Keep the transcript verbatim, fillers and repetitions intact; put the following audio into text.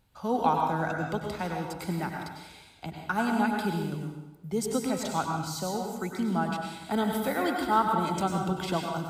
co-author of a book titled Connect. And I am not kidding you. This book has taught me so freaking much, and I'm fairly confident it's on the bookshelf of